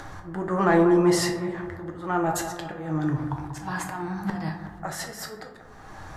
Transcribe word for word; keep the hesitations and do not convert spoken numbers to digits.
budu na jiný misi, budu na cestě do Jemenu. Co vás tam vede? Asi jsou to